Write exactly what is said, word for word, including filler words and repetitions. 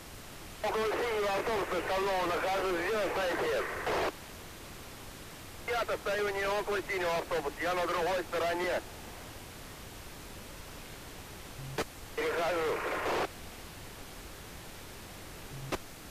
Около синего автобуса остановлено нахожусь, сделай сайт. Я-то стою не около синего автобуса, я на другой стороне. Перехожу.